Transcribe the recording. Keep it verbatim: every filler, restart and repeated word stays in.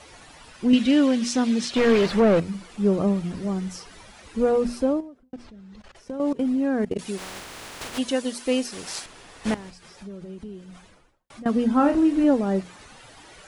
We do, in some mysterious way, you'll own at once, grow so accustomed, so inured, if you will, to each other's faces, masks though they be, that we hardly realize